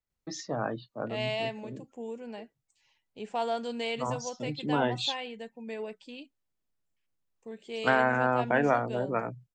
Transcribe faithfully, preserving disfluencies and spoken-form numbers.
especiais, cara, não tem É muito como. puro, né? E falando neles, eu vou ter Nossa, que dar uma demais. saída com o meu aqui, porque ele já Ah, tá me vai lá, vai julgando. lá.